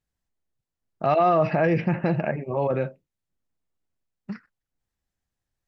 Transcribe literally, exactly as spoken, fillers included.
اه ايوه ايوه هو ده.